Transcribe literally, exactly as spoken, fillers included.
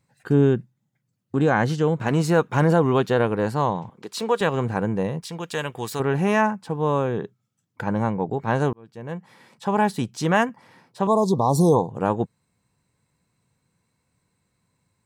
그 우리가 아시죠? 반의사 반의사 불벌죄라 그래서 친고죄하고 좀 다른데 친고죄는 고소를 해야 처벌 가능한 거고 반의사 불벌죄는 처벌할 수 있지만 처벌하지 마세요라고